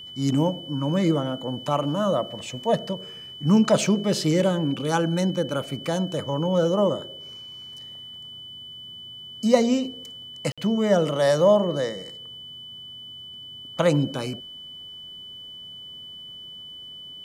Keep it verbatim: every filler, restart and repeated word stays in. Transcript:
Y no, no me iban a contar nada, por supuesto. Nunca supe si eran realmente traficantes o no de droga. Y allí estuve alrededor de treinta y